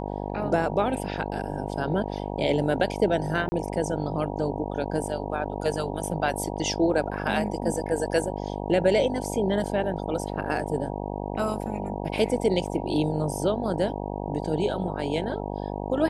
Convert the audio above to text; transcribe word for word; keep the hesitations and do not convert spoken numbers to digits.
ب آه. باعرف أحققها فاهمة؟ يعني لمّا باكتب أنا هاعمل كذا النهارده وبُكرة كذا وبعده كذا ومثلًا بعد ست شهور أبقى حققت إمم. كذا، كذا، كذا، لا بالاقي نفسي إن أنا فعلًا خلاص حققت ده. آه فعلًا. فحتة إنِّك تبقي منظّمة ده بطريقة معيّنة، كل واحد